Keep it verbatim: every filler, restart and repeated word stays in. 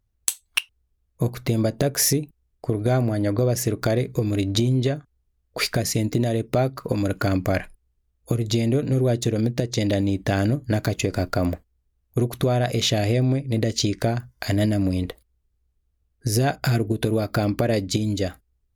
Okutemba takisi kuruga aha mwanya gw'abaserukare omuri Jinja kuhika Centenary Park omuri Kampala. Orugyendo n'orwa kilomita kyenda n'itaano n'akacweka kamwe rukutwara eshaaha emwe n'edakiika ana na mwenda. Za aha ruguuto rwa Kampala Jinja.